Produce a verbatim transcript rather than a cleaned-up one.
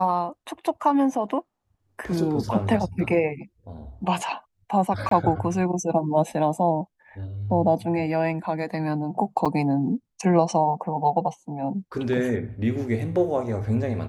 아, 촉촉하면서도 그 포슬포슬한 겉에가 맛인가? 되게, 어. 맞아. 바삭하고 고슬고슬한 맛이라서 어, 음. 나중에 여행 가게 되면은 꼭 거기는 들러서 그거 먹어봤으면 좋겠어. 근데 미국에 햄버거 가게가 굉장히 많